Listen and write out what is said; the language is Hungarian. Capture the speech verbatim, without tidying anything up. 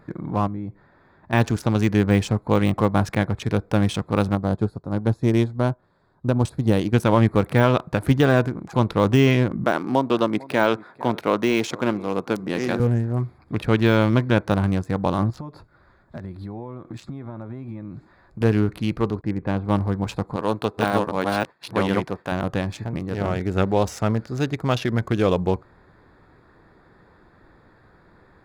valami elcsúsztam az időbe, és akkor ilyen kolbászkákat csütöttem, és akkor az már belecsúsztott a megbeszélésbe. De most figyelj, igazából amikor kell, te figyeled, kontroll D, mondod, amit kell, kontroll D, és akkor nem tudod a többieket. Így van, így van. Úgyhogy meg lehet találni azért a balanszot elég jól, és nyilván a végén derül ki produktivitásban, hogy most akkor rontottál, vagy, vagy, vagy javítottál a teljesítményed. Ja, igazából az számít. Az egyik, a másik meg, hogy alapból